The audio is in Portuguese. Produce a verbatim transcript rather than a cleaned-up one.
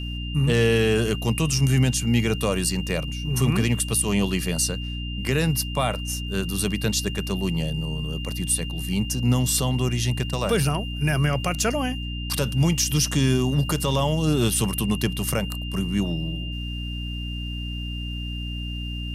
uhum. uh, com todos os movimentos migratórios internos, uhum. foi um bocadinho o que se passou em Olivença. Grande parte uh, dos habitantes da Catalunha no, no, a partir do século vinte não são de origem catalã. Pois não, a maior parte já não é. Portanto, muitos dos que o catalão, uh, sobretudo no tempo do Franco, que proibiu o